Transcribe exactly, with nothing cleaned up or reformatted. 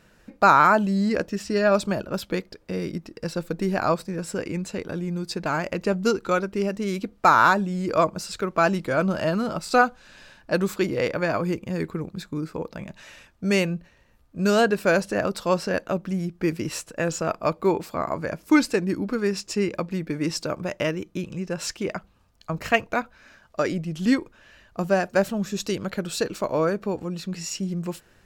Bare lige, og det siger jeg også med al respekt, øh, i, altså for det her afsnit, jeg sidder og indtaler lige nu til dig, at jeg ved godt, at det her, det er ikke bare lige om, at så skal du bare lige gøre noget andet, og så er du fri af at være afhængig af økonomiske udfordringer. Men noget af det første er jo trods alt at blive bevidst, altså at gå fra at være fuldstændig ubevidst til at blive bevidst om, hvad er det egentlig, der sker omkring dig og i dit liv, og hvad, hvad for nogle systemer kan du selv få øje på, hvor du ligesom kan sige, hvor